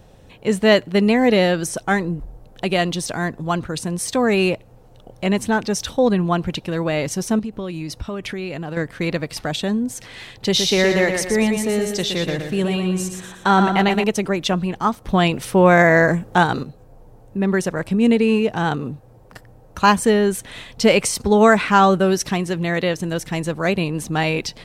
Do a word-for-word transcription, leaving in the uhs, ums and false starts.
is that the narratives aren't, again, just aren't one person's story. And it's not just told in one particular way. So some people use poetry and other creative expressions to, to share, share their experiences, experiences to, share to share their feelings. feelings. Um, um, and I think it's a great jumping off point for um, members of our community, um, classes, to explore how those kinds of narratives and those kinds of writings might